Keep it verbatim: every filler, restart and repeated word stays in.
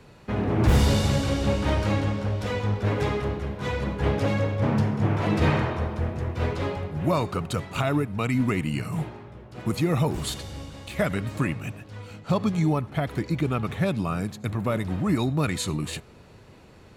Welcome to Pirate Money Radio with your host, Kevin Freeman, helping you unpack the economic headlines and providing real money solutions.